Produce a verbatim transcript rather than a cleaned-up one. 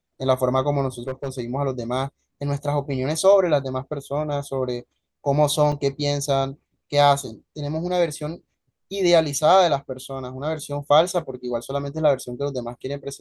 en la forma como nosotros conseguimos a los demás, en nuestras opiniones sobre las demás personas, sobre cómo son, qué piensan, qué hacen. Tenemos una versión idealizada de las personas, una versión falsa, porque igual solamente es la versión que los demás quieren